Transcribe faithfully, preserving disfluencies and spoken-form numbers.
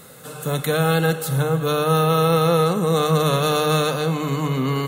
فكانت هباء